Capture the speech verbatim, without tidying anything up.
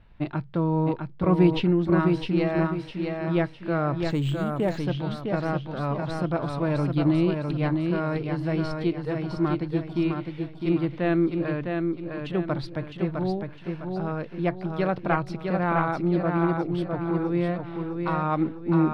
A to, a to pro většinu z nás většinu je, je, jak přežít, jak se postarat o sebe, o svoje rodiny, jak, jak zajistit, pokud máte děti, těm dětem určitou perspektivu, jak dělat práci, která mě baví nebo uspokojuje. A